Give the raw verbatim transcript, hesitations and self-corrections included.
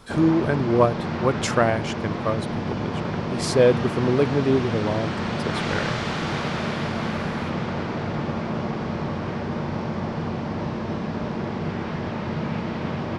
Who and what, what trash can cause people misery? He said, with the malignity that belonged to Princess Mary.